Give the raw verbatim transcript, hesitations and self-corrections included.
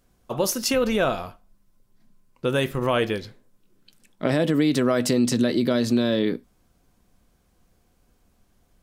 What's the T L D R that they provided? I heard a reader write in to let you guys know.